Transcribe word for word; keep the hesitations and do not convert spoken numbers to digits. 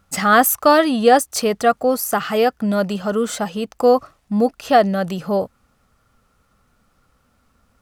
झाँसकर यस क्षेत्रको सहायक नदीहरू सहितको मुख्य नदी हो।